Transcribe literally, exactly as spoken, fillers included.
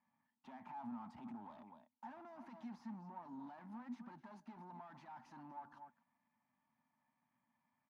Jack Kavanaugh, take it away. I don't know if it gives him more leverage, but it does give Lamar Jackson more...